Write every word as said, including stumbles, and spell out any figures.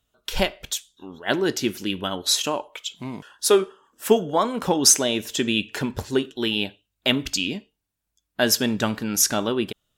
kept relatively well stocked. Mm. So for one coal lathe to be completely empty, as when Duncan Scarlowy